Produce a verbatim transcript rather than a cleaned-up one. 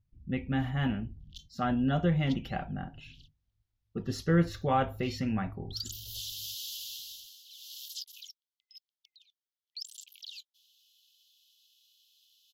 McMahon signed another handicap match, with the Spirit Squad facing Michaels.